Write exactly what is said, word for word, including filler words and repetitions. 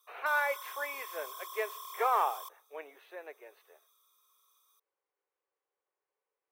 high treason against God when you sin against him.